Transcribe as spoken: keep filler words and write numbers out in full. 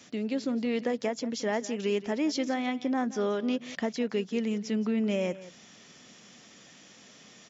Dungu Sundu da Gachimshira Chigri, Tari Shuzan Yankinazo, Ni Kachu Gilin Zungunet.